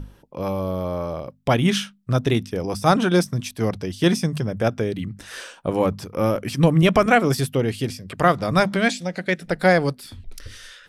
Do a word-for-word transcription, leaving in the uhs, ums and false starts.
э, Париж, на третье Лос-Анджелес, на четвертое Хельсинки, на пятое Рим. Вот. Э, но мне понравилась история Хельсинки, правда. Она, понимаешь, она какая-то такая вот...